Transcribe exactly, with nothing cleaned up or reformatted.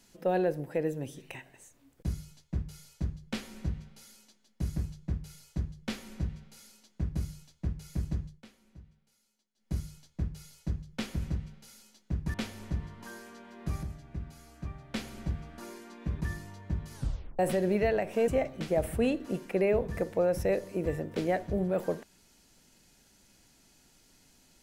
todas las mujeres mexicanas. A servir a la agencia ya fui y creo que puedo hacer y desempeñar un mejor